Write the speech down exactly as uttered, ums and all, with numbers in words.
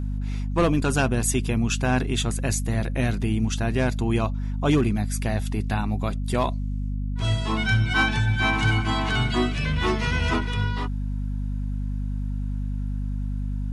valamint a Záber székelymustár és az Eszter erdélyi mustár gyártója, a Jolimex Kft. Támogatja.